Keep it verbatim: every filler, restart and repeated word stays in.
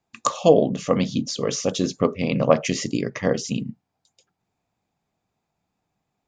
cold from a heat source such as propane, electricity, or kerosene.